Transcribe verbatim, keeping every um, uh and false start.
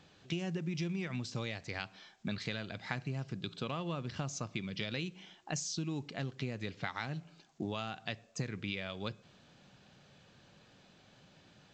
قيادة بجميع مستوياتها من خلال أبحاثها في الدكتوراه، وبخاصة في مجالي السلوك القيادي الفعال والتربية والتربية